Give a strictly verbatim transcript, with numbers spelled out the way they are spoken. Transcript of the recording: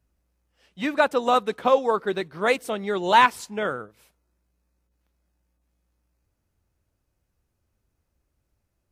You've got to love the coworker that grates on your last nerve.